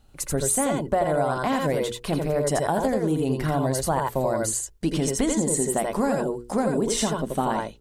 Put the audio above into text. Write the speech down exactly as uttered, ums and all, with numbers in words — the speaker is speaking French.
percent better on average compared to other leading commerce platforms, because businesses that grow, grow with Shopify.